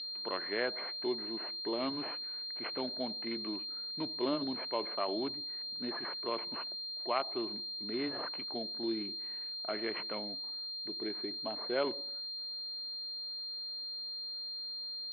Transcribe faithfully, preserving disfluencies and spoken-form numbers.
projetos, todos os planos que estão contidos no Plano Municipal de Saúde, nesses próximos quatro meses que conclui a gestão do prefeito Marcelo.